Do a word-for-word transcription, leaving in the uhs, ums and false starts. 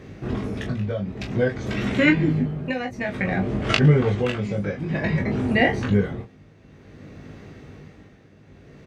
I'm done. Next. No, that's enough for now. Give me the most one percent that. This? Yeah.